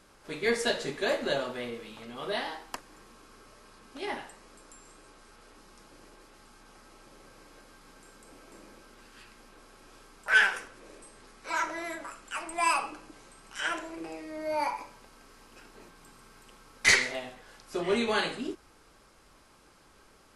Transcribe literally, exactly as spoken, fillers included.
But you're such a good little baby, you know that? Yeah. Yeah. So what do you want to eat?